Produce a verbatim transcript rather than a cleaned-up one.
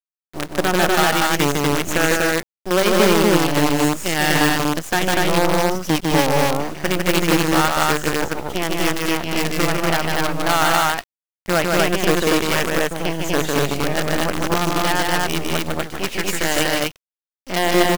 put on that bodysuit, start labeling and assigning roles to people, putting things in boxes, can, can, can, can, who I have now and not, who I can associate with, can associate with, and what mom and dad maybe, what teachers say, and